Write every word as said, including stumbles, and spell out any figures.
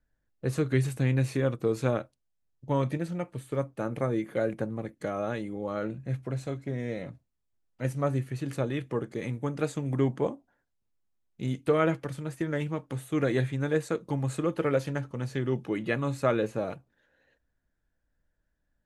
Eso que dices también es cierto, o sea, cuando tienes una postura tan radical, tan marcada, igual, es por eso que es más difícil salir porque encuentras un grupo y todas las personas tienen la misma postura y al final eso, como solo te relacionas con ese grupo y ya no sales a...